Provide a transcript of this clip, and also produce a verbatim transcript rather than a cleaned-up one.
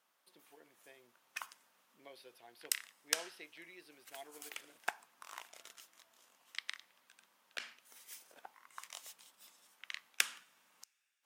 most important thing most of the time. So we always say Judaism is not a religion of